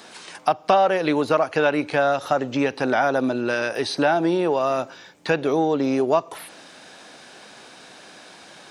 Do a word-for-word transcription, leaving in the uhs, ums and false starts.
الطارئ لوزراء كذلك خارجية العالم الإسلامي، وتدعو لوقف